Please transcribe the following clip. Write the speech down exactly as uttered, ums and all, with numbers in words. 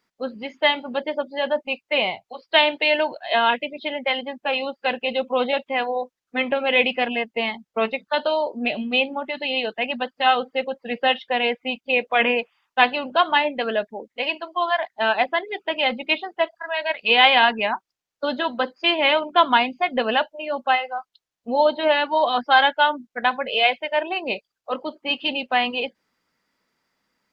उस जिस टाइम पे बच्चे सबसे ज्यादा सीखते हैं उस टाइम पे ये लोग आर्टिफिशियल इंटेलिजेंस का यूज करके जो प्रोजेक्ट है वो मिनटों में रेडी कर लेते हैं। प्रोजेक्ट का तो मेन मोटिव तो यही होता है कि बच्चा उससे कुछ रिसर्च करे, सीखे, पढ़े, ताकि उनका माइंड डेवलप हो। लेकिन तुमको अगर अ, ऐसा नहीं लगता कि एजुकेशन सेक्टर में अगर एआई आ गया तो जो बच्चे हैं उनका माइंडसेट डेवलप नहीं हो पाएगा। वो जो है वो अ, सारा काम फटाफट एआई से कर लेंगे और कुछ सीख ही नहीं पाएंगे।